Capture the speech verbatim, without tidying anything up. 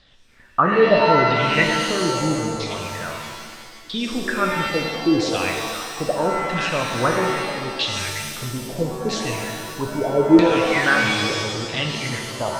Under the hood is necessary reason for oneself. He who contemplates suicide should ask himself whether his action can be consistent with the idea of humanity as an end in itself.